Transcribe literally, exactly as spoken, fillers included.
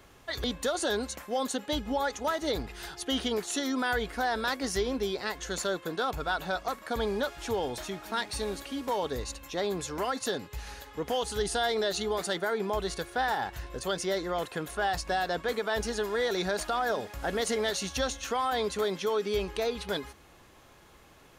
He doesn't want a big white wedding. Speaking to Marie Claire magazine, the actress opened up about her upcoming nuptials to Klaxons keyboardist James Wrighton, reportedly saying that she wants a very modest affair. The twenty-eight-year-old confessed that a big event isn't really her style, admitting that she's just trying to enjoy the engagement.